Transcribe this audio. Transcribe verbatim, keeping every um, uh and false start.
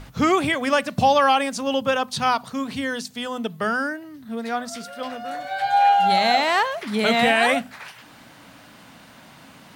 Who here, we like to poll our audience a little bit up top. Who here is feeling the burn? Who in the audience is feeling the burn? Yeah, yeah. Okay.